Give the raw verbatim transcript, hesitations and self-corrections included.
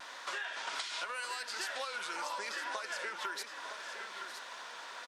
Everybody likes explosions. These light tubes are